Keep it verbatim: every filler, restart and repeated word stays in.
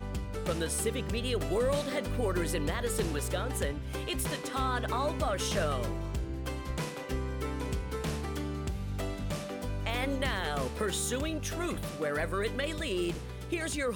From the Civic Media World Headquarters in Madison, Wisconsin, it's the Todd Alba Show. And now, pursuing truth wherever it may lead, here's your